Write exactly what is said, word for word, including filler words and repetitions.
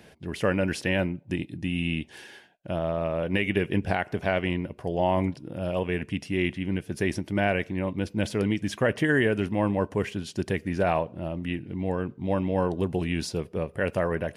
We're starting to understand the the uh, negative impact of having a prolonged uh, elevated P T H, even if it's asymptomatic and you don't necessarily meet these criteria. There's more and more pushes to take these out. Um, you, more more and more liberal use of, of parathyroid activity.